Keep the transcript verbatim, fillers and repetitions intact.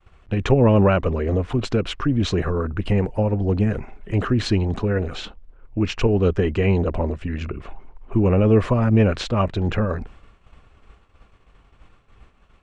They tore on rapidly, and the footsteps previously heard became audible again, increasing in clearness, which told that they gained upon the fugitive, who in another five minutes stopped and turned.